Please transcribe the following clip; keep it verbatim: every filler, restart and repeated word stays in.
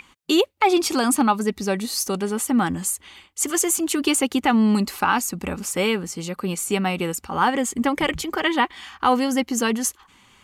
E a gente lança novos episódios todas as semanas. Se você sentiu que esse aqui tá muito fácil pra você, você já conhecia a maioria das palavras, então quero te encorajar a ouvir os episódios